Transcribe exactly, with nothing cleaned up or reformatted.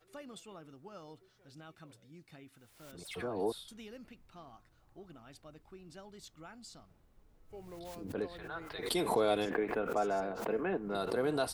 famous all over the world, has now come to the U K for the first time, to the Olympic Park, organised by the Queen's eldest grandson. Impresionante. ¿Quién juega en el Crystal Palace? Tremenda, tremenda